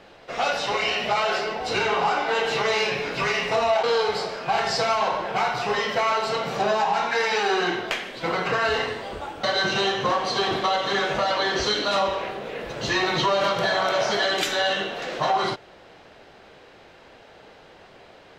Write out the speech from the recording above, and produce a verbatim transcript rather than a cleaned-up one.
That's three thousand two hundred three, three fours, Excel, that's three thousand four hundred. To McCrae, energy from Steve Buckley and family and sitting out. Stephen's right up here with us again today. Always